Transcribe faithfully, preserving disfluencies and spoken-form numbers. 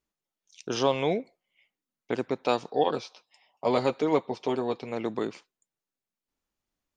— Жону? — перепитав Орест, але Гатило повторювати не любив.